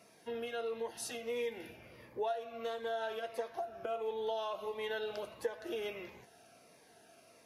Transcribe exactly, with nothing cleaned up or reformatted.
من المحسنين وإنما يتقبل الله من المتقين.